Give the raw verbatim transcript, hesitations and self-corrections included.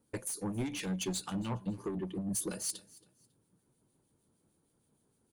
Sects or new churches are not included in this list.